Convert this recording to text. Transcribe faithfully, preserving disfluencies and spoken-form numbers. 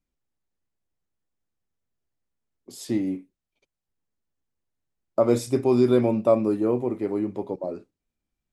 Sí. A ver si te puedo ir remontando yo porque voy un poco mal.